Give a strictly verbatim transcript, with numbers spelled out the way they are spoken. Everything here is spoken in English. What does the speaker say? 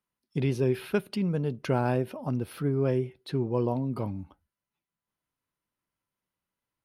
It is a fifteen-minute drive on the freeway to Wollongong.